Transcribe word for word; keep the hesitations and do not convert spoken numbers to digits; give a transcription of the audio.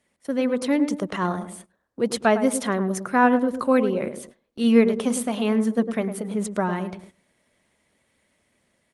So they returned to the palace, which by this time was crowded with courtiers, eager to kiss the hands of the prince and his bride.